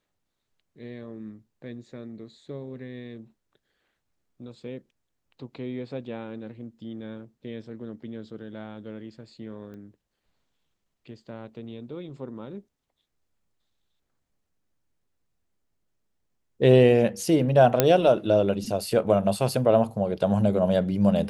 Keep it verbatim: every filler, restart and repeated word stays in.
eh, um, pensando sobre, no sé, tú que vives allá en Argentina, ¿tienes alguna opinión sobre la dolarización que está teniendo informal? Eh, sí, mira, en realidad la, la dolarización, bueno, nosotros siempre hablamos como que tenemos una economía bimonetaria.